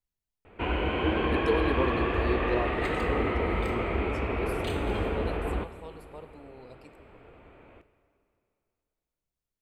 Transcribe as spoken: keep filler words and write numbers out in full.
انت قول لي برضه، انت ايه بتلعب ايه في الفترة دي؟ بص، انا بدأت زمان خالص برضو اكيد.